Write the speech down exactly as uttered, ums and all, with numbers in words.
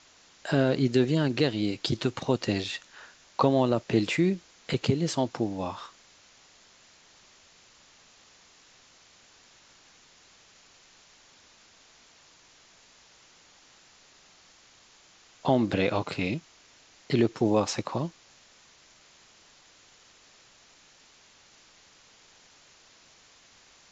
Euh, il devient un guerrier qui te protège. Comment l'appelles-tu et quel est son pouvoir? Ombre, ok. Et le pouvoir, c'est quoi?